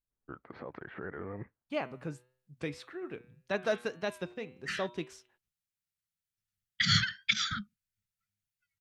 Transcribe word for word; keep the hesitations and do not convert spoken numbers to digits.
The Celtics traded him. Yeah, because they screwed him. That that's the, that's the thing. The Celtics